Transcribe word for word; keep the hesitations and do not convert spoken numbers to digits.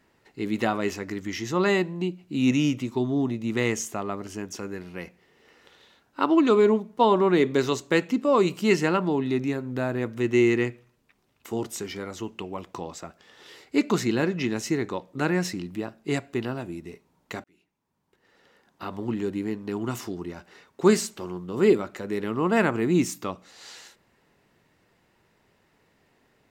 Evitava i sacrifici solenni, i riti comuni di Vesta alla presenza del re. Amulio per un po' non ebbe sospetti, poi chiese alla moglie di andare a vedere. Forse c'era sotto qualcosa. E così la regina si recò da Rea Silvia e appena la vide capì. Amulio divenne una furia. Questo non doveva accadere, non era previsto.